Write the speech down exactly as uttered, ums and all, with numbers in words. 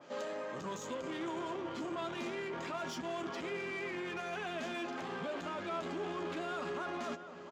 Ռոստովիում թումանի քաջորդին էր, վերնագատուրկը հարված